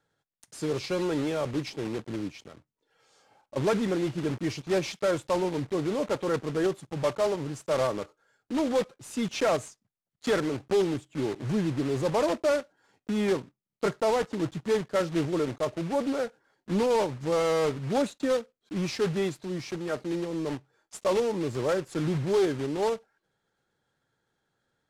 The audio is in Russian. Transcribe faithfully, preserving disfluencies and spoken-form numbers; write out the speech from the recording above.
совершенно необычно и непривычно. Владимир Никитин пишет: я считаю столовым то вино, которое продается по бокалам в ресторанах. Ну вот сейчас термин полностью выведен из оборота, и трактовать его теперь каждый волен как угодно, но в ГОСТе, еще действующем, неотмененном, столовым называется любое вино,